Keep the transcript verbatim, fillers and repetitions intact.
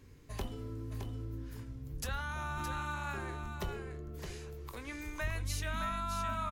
Dark, when you mention